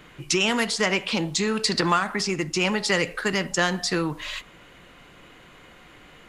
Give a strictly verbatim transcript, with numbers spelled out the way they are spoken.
damage that it can do to democracy, the damage that it could have done to